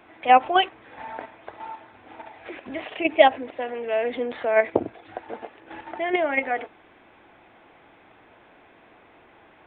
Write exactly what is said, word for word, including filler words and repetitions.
Hopefully. Just two thousand seven version, so. Anyway, guys.